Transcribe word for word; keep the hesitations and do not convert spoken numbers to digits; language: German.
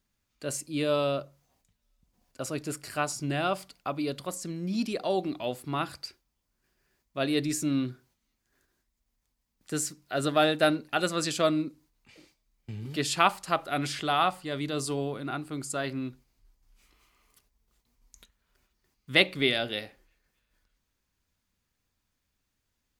dass ihr, dass euch das krass nervt, aber ihr trotzdem nie die Augen aufmacht, weil ihr diesen, das, also weil dann alles, was ihr schon mhm. geschafft habt an Schlaf, ja wieder so in Anführungszeichen weg wäre.